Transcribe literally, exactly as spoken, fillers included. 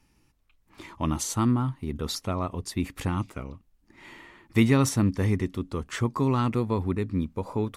Ona sama ji dostala od svých přátel. Viděl jsem tehdy tuto čokoládovo-hudební pochoutku